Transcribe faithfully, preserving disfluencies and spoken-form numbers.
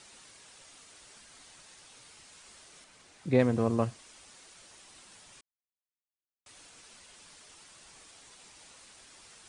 جامد والله.